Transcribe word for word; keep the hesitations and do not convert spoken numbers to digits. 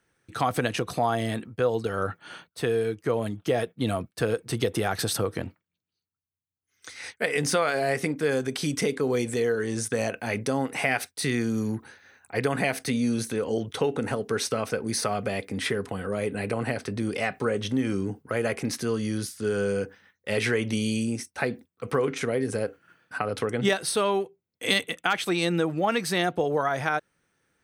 confidential client builder to go and get, you know, to, to get the access token. Right. And so I think the, the key takeaway there is that I don't have to I don't have to use the old token helper stuff that we saw back in SharePoint, right? And I don't have to do app-reg new, right? I can still use the Azure A D type approach, right? Is that how that's working? Yeah. So it, actually, in the one example where I had